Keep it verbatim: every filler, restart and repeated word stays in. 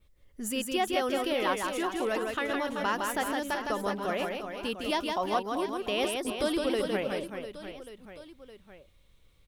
যেতিয়া তেওঁলোকে ৰাষ্ট্ৰীয় সুৰক্ষাৰ নামত বাক স্বাধীনতাক দমন কৰে তেতিয়া খঙত মোৰ তেজ উতলিবলৈ ধৰে।